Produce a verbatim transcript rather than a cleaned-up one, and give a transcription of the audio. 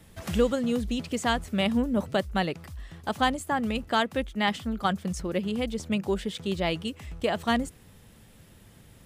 Global news beat के साथ मैं हूं नुखबत मलिक। अफगानिस्तान में कारपेट नेशनल कॉन्फ्रेंस हो रही है, जिसमें कोशिश की जाएगी कि अफगानिस्तान